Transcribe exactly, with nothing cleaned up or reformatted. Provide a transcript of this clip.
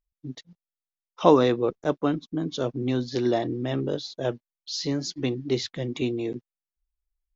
However, appointments of New Zealand members have since been discontinued.